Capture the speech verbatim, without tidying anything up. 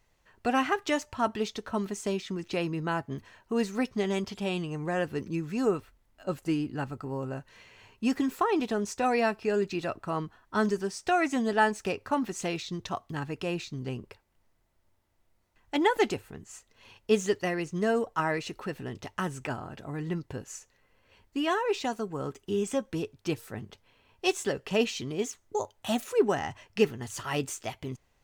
But I have just published a conversation with Jamie Madden, who has written an entertaining and relevant new view of, of the Lavagowula. You can find it on story archaeology dot com under the Stories in the Landscape Conversation top navigation link. Another difference is that there is no Irish equivalent to Asgard or Olympus. The Irish otherworld is a bit different. Its location is, well, everywhere, given a sidestep in